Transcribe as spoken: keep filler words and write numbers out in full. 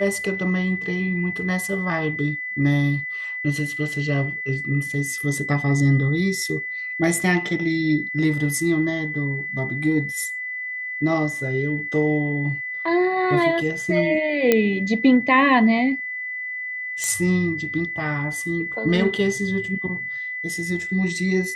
Parece que eu também entrei muito nessa vibe, né? Não sei se você já, não sei se você está fazendo isso, mas tem aquele livrozinho, né, do Bob Goods. Nossa, eu tô, eu Ah, eu fiquei assim, sei. De pintar, né? sim, de pintar, De assim, meio colorir. que esses últimos, esses últimos dias